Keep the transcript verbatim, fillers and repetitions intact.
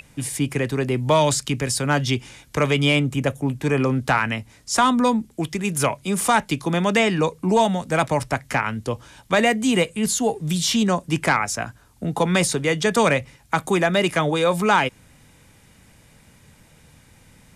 elfi, creature dei boschi, personaggi provenienti da culture lontane. Sandblom utilizzò infatti come modello l'uomo della porta accanto, vale a dire il suo vicino di casa, un commesso viaggiatore a cui l'American Way of Life